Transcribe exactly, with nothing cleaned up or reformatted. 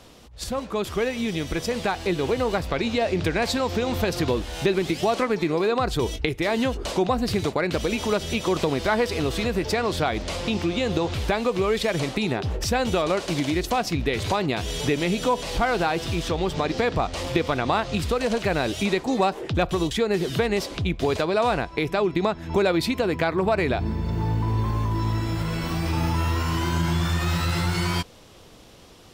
Suncoast Credit Union presenta el noveno Gasparilla International Film Festival del veinticuatro al veintinueve de marzo, este año con más de ciento cuarenta películas y cortometrajes en los cines de Channelside, incluyendo Tango Glorious de Argentina, Sand Dollar y Vivir es Fácil de España, de México Paradise y Somos Maripepa, de Panamá Historias del Canal y de Cuba las producciones Venice y Poeta de La Habana, esta última con la visita de Carlos Varela.